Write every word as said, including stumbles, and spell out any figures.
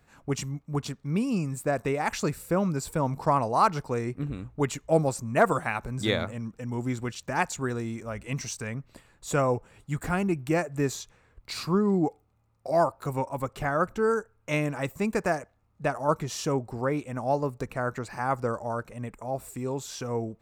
which which means that they actually filmed this film chronologically, mm-hmm. which almost never happens yeah. in, in, in movies, which that's really like interesting. So you kind of get this true arc of a, of a character, and I think that, that that arc is so great, and all of the characters have their arc, and it all feels so